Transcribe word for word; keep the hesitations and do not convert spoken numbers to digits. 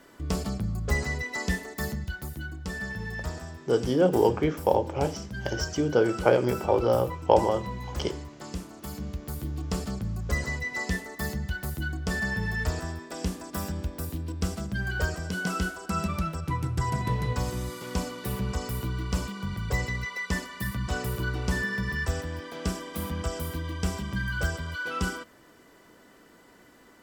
The dealer will agree for a price and steal the required milk powder from a market.